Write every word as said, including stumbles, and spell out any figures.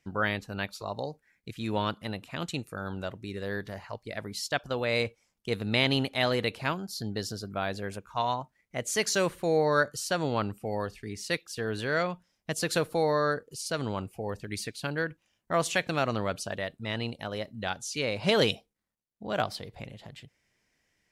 brand to the next level. If you want an accounting firm that'll be there to help you every step of the way, give Manning Elliott Accountants and Business Advisors a call at six oh four, seven one four, three six zero zero, at six oh four, seven one four, three six zero zero, or else check them out on their website at manning elliott dot c a. Haley, what else are you paying attention to?